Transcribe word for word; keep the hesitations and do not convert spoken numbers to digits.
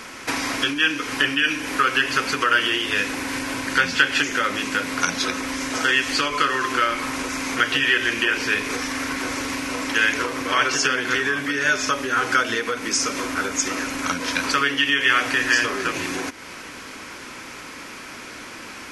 Indian Indian project सबसे बड़ा यही है कंस्ट्रक्शन का अभी तक। अच्छा। करीब सौ करोड़ का मटेरियल इंडिया से जाएगा। पाँच हजार मटेरियल भी है, सब यहाँ का लेबर भी सब भारत से है। अच्छा। सब इंजीनियर यहाँ के हैं सब।